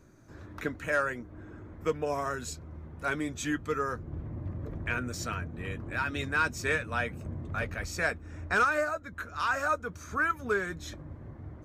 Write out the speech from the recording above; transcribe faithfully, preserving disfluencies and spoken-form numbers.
comparing the Mars, I mean Jupiter, and the sun, dude. I mean, that's it. Like, like I said, and I had the I had the privilege